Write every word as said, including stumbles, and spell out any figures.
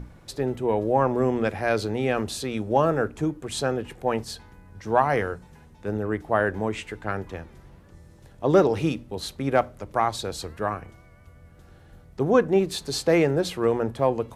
into a warm room that has an E M C one or two percentage points drier than the required moisture content. A little heat will speed up the process of drying. The wood needs to stay in this room until the